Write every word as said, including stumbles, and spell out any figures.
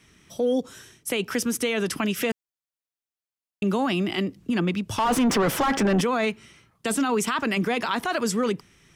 whole, say, Christmas Day or the twenty-fifth going and, you know, maybe pausing to reflect and enjoy doesn't always happen. And Greg, I thought it was really